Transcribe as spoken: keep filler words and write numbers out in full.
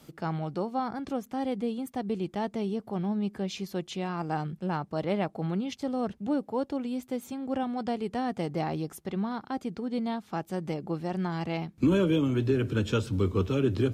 ca Moldova într-o stare de instabilitate economică și socială. La părerea comuniștilor, boicotul este singura modalitate de a exprima atitudinea față de guvernare. Noi avem în vedere prin această boicotare drept